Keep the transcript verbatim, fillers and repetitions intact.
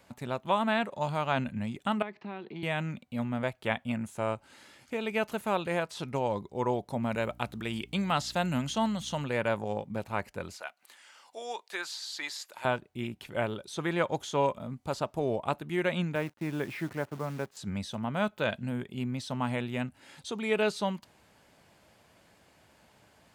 till att vara med och höra en ny andakt här igen om en vecka inför Heliga trefaldighetsdag, och då kommer det att bli Ingmar Svenungsson som leder vår betraktelse. Och till sist här ikväll så vill jag också passa på att bjuda in dig till Kyrkliga förbundets midsommarmöte. Nu i midsommarhelgen så blir det som